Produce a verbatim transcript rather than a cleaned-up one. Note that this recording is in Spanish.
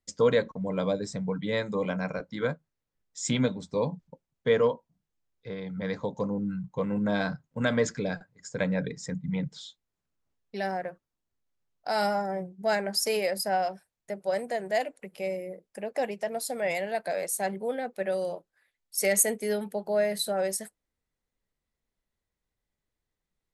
historia, como la va desenvolviendo, la narrativa, sí me gustó, pero eh, me dejó con un, con una, una mezcla extraña de sentimientos. Claro. Ah, bueno, sí, o sea, te puedo entender porque creo que ahorita no se me viene a la cabeza alguna, pero sí he sentido un poco eso. A veces